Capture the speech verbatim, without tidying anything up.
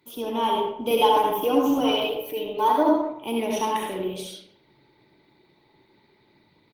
de la canción fue filmado en Los Ángeles.